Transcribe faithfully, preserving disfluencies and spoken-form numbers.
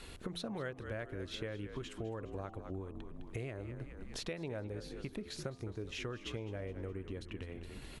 From somewhere at the back of the shed, he pushed forward a block of wood, and, standing on this, he fixed something to the short chain I had noted yesterday.